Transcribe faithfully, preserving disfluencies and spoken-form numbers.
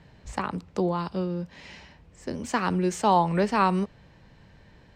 สามตัวเออซึ่งสามหรือสองด้วยซ้